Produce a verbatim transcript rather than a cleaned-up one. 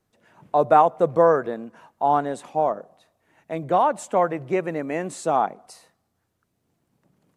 about the burden on his heart. And God started giving him insight.